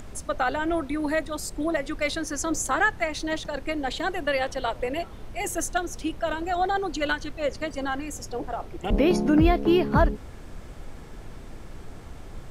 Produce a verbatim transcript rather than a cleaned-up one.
ਹਸਪਤਾਲਾਂ ਨੂੰ ਡਿਊ ਹੈ ਜੋ ਸਕੂਲ ਐਜੂਕੇਸ਼ਨ ਸਿਸਟਮ ਸਾਰਾ ਤੈਸ਼-ਨੈਸ਼ ਕਰਕੇ ਨਸ਼ਿਆਂ ਦੇ ਦਰਿਆ ਚਲਾਤੇ ਨੇ ਇਹ ਸਿਸਟਮਸ ਠੀਕ ਕਰਾਂਗੇ ਉਹਨਾਂ ਨੂੰ ਜੇਲਾਂ 'ਚ ਭੇਜ ਕੇ ਜਿਨ੍ਹਾਂ ਨੇ ਇਹ ਸਿਸਟਮ ਖਰਾਬ ਕੀਤਾ। ਦੇਸ਼ ਦੁਨੀਆ की हर